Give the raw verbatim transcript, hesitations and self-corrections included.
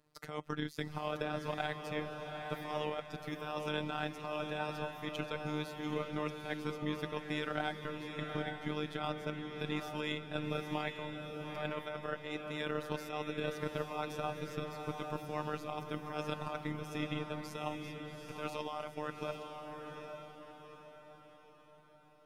Co-producing Holodazzle Act two, the follow-up to two thousand nine's Holodazzle, features a who's who of North Texas musical theater actors, including Julie Johnson, Denise Lee, and Liz Michael. By November eighth, theaters will sell the disc at their box offices, with the performers often present hawking the C D themselves. But there's a lot of work left.